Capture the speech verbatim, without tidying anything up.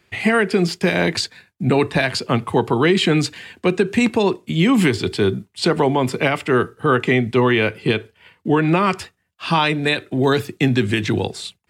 inheritance tax, no tax on corporations. But the people you visited several months after Hurricane Dorian hit were not high net worth individuals.